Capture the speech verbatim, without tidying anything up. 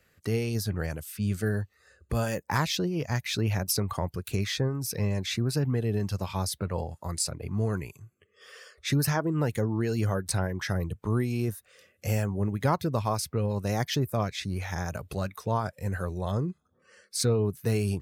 days and ran a fever. But Ashley actually had some complications and she was admitted into the hospital on Sunday morning. She was having like a really hard time trying to breathe. And when we got to the hospital, they actually thought she had a blood clot in her lung. So they